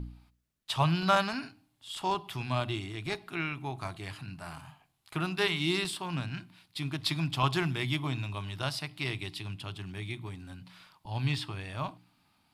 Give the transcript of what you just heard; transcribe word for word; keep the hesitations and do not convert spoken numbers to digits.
전나는 소 두 마리에게 끌고 가게 한다. 그런데 이 소는 지금, 지금 젖을 먹이고 있는 겁니다. 새끼에게 지금 젖을 먹이고 있는 어미소예요.